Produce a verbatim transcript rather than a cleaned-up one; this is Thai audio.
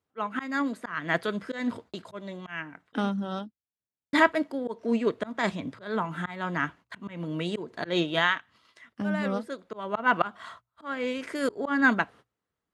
ร้องไห้น่าสงสารนะจนเพื่อนอีกคนหนึ่งมาอะฮะถ้าเป็นกูอะกูหยุดตั้งแต่เห็นเพื่อนร้องไห้แล้วนะทำไมมึงไม่หยุดอะไรอย่างเงี้ยก็เลยอะฮะรู้สึกตัวว่าแบบว่าเฮ้ยคืออ้วนอะแบบ